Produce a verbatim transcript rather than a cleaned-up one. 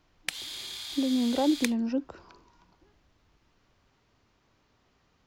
Ленинград, Геленджик.